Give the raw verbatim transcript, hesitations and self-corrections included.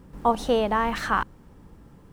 โอเคได้ค่ะ